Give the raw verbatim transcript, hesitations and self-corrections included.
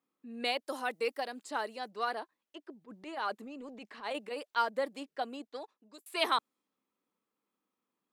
ਮੈਂ ਤੁਹਾਡੇ ਕਰਮਚਾਰੀਆਂ ਦੁਆਰਾ ਇੱਕ ਬੁੱਢੇ ਆਦਮੀ ਨੂੰ ਦਿਖਾਏ ਗਏ ਆਦਰ ਦੀ ਕਮੀ ਤੋਂ ਗੁੱਸੇ ਹਾਂ।